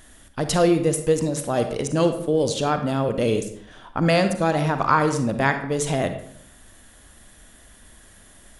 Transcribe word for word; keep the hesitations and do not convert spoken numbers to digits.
I tell you, this business life is no fool's job nowadays. A man's got to have eyes in the back of his head.